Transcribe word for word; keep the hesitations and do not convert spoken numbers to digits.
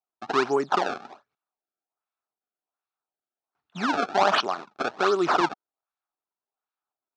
to avoid tearing. Use a flashlight, but a thoroughly safe